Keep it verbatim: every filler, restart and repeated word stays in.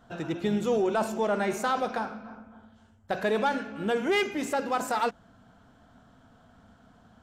د پنځو لس کورنۍ حساب وکړه تقریبا نوي فیصد ورسره